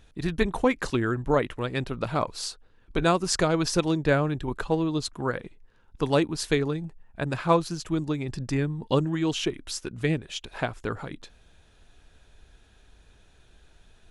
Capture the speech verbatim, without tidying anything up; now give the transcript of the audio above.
It had been quite clear and bright when I entered the house, but now the sky was settling down into a colorless gray, the light was failing, and the houses dwindling into dim, unreal shapes that vanished at half their height.